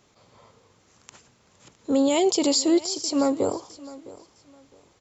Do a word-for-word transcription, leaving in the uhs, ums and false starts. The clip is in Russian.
меня интересует ситимобил